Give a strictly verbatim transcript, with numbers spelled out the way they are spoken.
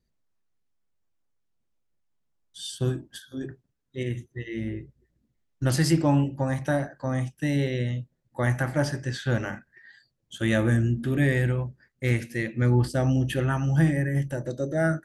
Soy, soy, este, no sé si con, con esta, con este, con esta frase te suena. Soy aventurero, este, me gustan mucho las mujeres, ta, ta, ta, ta.